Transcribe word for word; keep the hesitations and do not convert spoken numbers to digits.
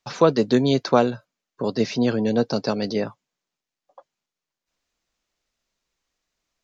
Parfois des demi-étoiles pour définir une note intermédiaire.